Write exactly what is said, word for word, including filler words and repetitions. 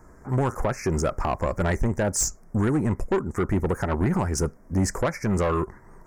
more questions that pop up. And I think that's really important for people to kind of realize that these questions are